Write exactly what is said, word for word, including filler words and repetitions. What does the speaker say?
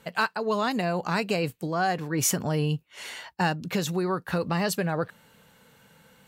I, well, I know I gave blood recently uh, because we were, co- my husband and I were